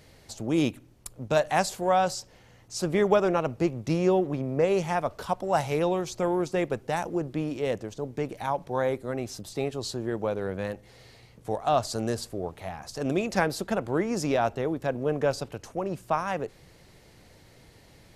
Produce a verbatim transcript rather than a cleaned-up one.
last week. But as for us, severe weather, not a big deal. We may have a couple of hailers Thursday, but that would be it. There's no big outbreak or any substantial severe weather event for us in this forecast. In the meantime, it's still kind of breezy out there. We've had wind gusts up to twenty-five at